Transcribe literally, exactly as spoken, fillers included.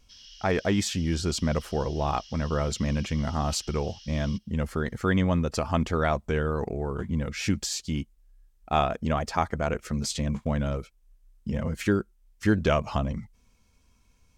I, I used to use this metaphor a lot whenever I was managing the hospital. And, you know, for, for anyone that's a hunter out there or, you know, shoots skeet, uh, you know, I talk about it from the standpoint of, you know, if you're, if you're dove hunting,